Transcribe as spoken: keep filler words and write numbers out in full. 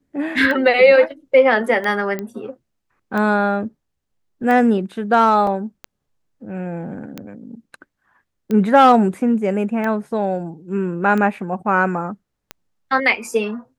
没有，就是非常简单的问题。嗯，那你知道，嗯，你知道母亲节那天要送嗯妈妈什么花吗？康乃馨。